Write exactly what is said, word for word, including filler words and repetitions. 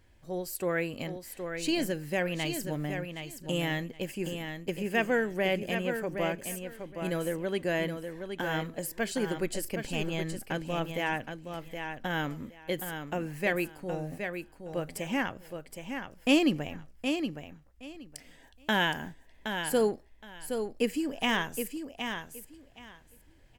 whole story and whole story she is a very nice is woman a very nice woman and if you've and if you've ever read any of her books any of her books you know they're really good you know they're really good um, especially um, the Witch's Companion. The Witch's I love that I love that um it's um, a very it's cool a very cool book to have book to have anyway anyway anyway uh, uh so uh, so if you ask if you ask if you ask